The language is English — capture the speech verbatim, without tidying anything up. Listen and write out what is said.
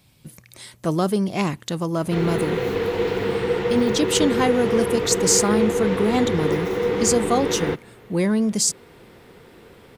the loving act of a loving mother. In Egyptian hieroglyphics, the sign for grandmother is a vulture wearing the